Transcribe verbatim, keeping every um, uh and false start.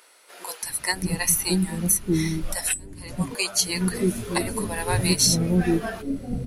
ngo Tuff Gang yarasenyutse, Tuff Gang harimo urwikekwe ariko barababeshya.